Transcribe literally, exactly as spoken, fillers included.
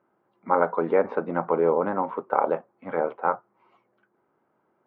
Ma l'accoglienza di Napoleone non fu tale, in realtà.